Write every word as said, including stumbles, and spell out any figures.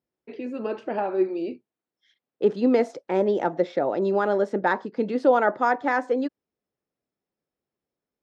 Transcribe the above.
Thank you so much for having me. If you missed any of the show and you want to listen back, you can do so on our podcast, and you